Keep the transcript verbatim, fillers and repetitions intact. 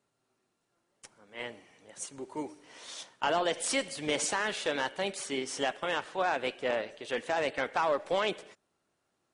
Amen. Merci beaucoup. Alors, le titre du message ce matin, puis c'est, c'est la première fois avec, euh, que je le fais avec un PowerPoint,